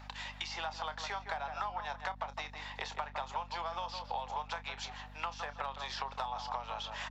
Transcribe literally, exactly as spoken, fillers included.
I si la selecció encara no ha guanyat cap partit és perquè els bons jugadors o els bons equips no sempre els hi surten les coses.